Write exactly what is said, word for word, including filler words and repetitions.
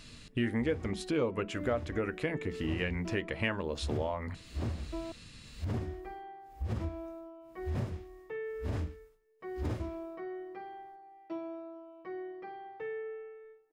You can get them still, but you've got to go to Kankakee and take a hammerless along.